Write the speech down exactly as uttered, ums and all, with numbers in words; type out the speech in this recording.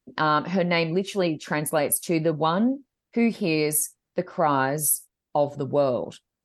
Um, her name literally translates to the one who hears the cries of the world.